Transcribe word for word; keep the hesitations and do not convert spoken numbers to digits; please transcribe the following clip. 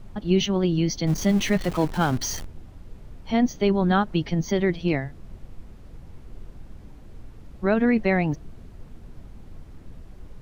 not usually used in centrifugal pumps. Hence they will not be considered here. Rotary bearings.